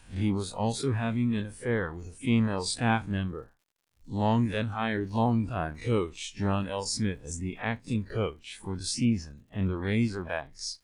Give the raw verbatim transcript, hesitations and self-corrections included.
He was also having an affair with a female staff member. Long then hired longtime coach John L. Smith as the acting coach for the season, and the Razorbacks